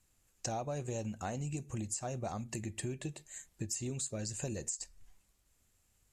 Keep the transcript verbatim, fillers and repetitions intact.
Dabei werden einige Polizeibeamte getötet beziehungsweise verletzt.